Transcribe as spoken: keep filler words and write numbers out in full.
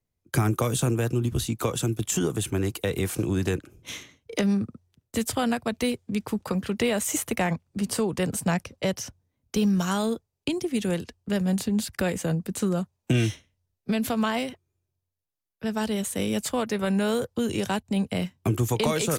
Karen Gøjseren, hvad er det nu lige præcis Gøjseren betyder, hvis man ikke er F'en ude i den? Øhm, det tror jeg nok var det, vi kunne konkludere sidste gang, vi tog den snak, at det er meget individuelt, hvad man synes, Gøjseren betyder. Mm. Men for mig, hvad var det, jeg sagde? Jeg tror, det var noget ud i retning af om du får en gøjser,